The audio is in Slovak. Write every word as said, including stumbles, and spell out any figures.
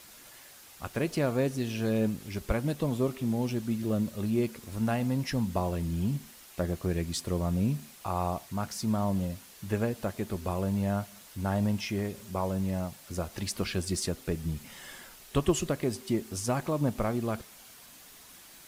A tretia vec je, že, že predmetom vzorky môže byť len liek v najmenšom balení, tak ako je registrovaný, a maximálne dve takéto balenia, najmenšie balenia za tristošesťdesiatpäť dní. Toto sú také tie základné pravidlá.